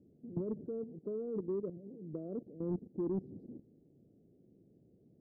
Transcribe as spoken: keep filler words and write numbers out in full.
were covered with dark and scary.